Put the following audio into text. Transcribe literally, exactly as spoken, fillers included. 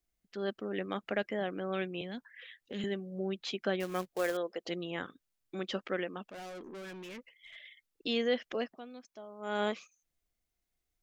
Tuve problemas para quedarme dormida. Desde muy chica yo me acuerdo que tenía muchos problemas para dormir. Y después cuando estaba